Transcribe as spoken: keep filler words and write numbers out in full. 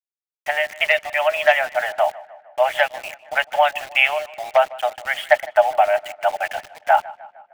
젤렌스키 대통령은 이날 연설에서 러시아군이 오랫동안 준비해온 돈바스 전투를 시작했다고 말할 수 있다고 밝혔습니다.